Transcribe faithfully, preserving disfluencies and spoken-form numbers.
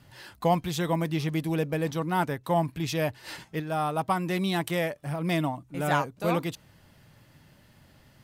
Complice, come dicevi tu, le belle giornate, complice la, la pandemia che almeno esatto. la, quello che